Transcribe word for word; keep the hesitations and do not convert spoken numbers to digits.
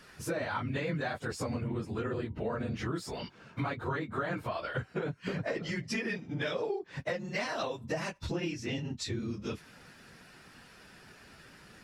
Say, I'm named after someone who was literally born in Jerusalem. My great-grandfather. And you didn't know? And now that plays into the